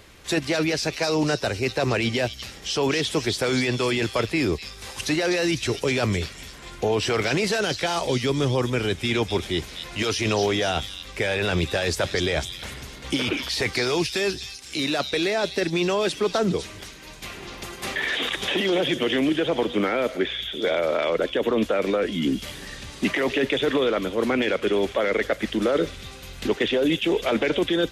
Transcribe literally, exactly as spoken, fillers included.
Usted ya había sacado una tarjeta amarilla sobre esto que está viviendo hoy el partido. Usted ya había dicho, óigame, o se organizan acá o yo mejor me retiro porque yo sí no voy a quedar en la mitad de esta pelea. Y se quedó usted y la pelea terminó explotando. Sí, una situación muy desafortunada, pues habrá que afrontarla y, y creo que hay que hacerlo de la mejor manera, pero para recapitular lo que se ha dicho, Alberto tiene